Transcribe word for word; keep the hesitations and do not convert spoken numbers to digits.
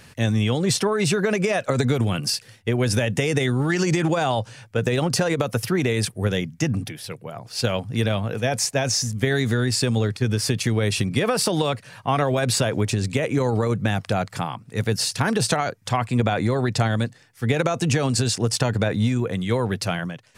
And the only stories you're going to get are the good ones. It was that day they really did well, but they don't tell you about the three days where they didn't do so well. So, you know, that's that's very, very similar to the situation. Give us a look on our website, which is get your roadmap dot com. If it's time to start talking about your retirement, forget about the Joneses. Let's talk about you and your retirement.